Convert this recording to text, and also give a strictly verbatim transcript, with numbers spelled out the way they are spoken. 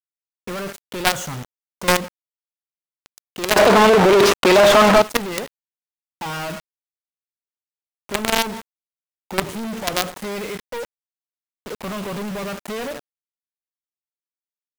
এবারে স্কেলার সংখ্যা। তো স্কেলার তো তোমাদের বলেছি, স্কেলার সংখ্যা হচ্ছে যে কোন কঠিন পদার্থের কোন কঠিন পদার্থের